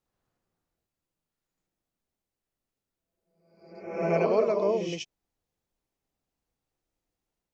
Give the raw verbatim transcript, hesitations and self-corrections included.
انا بقول لك اهو مش